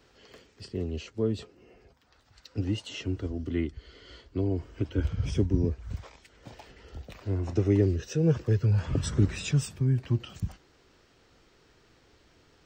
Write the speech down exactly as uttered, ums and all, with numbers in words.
если я не ошибаюсь, двести с чем-то рублей. Но это все было в довоенных ценах, поэтому сколько сейчас стоит тут?